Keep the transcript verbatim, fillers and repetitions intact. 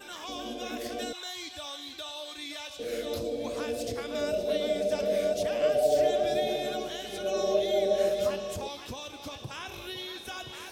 وقت میدان داریش کوه از کمر ریزد که از جبریل و اسرائیل حتی کارکو پر ریزد